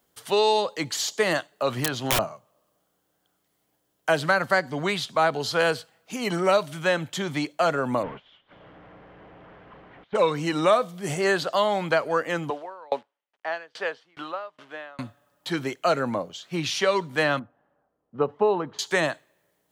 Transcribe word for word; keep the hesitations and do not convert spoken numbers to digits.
full extent of his love. As a matter of fact, the Wuest Bible says he loved them to the uttermost. So he loved his own that were in the world, and it says he loved them to the uttermost. He showed them the full extent